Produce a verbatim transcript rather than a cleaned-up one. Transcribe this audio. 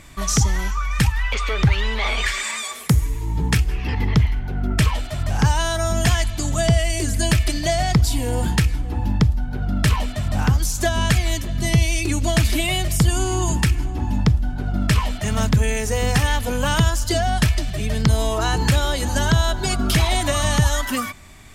I say it's the remix. I don't like the way he's looking at you. I'm starting to think you want him too. Am I crazy? Have I lost you? Even though I know you love me, can't help it.